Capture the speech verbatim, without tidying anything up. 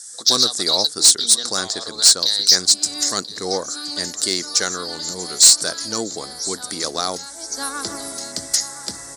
One of the officers planted himself against the front door and gave general notice that no one would be allowed.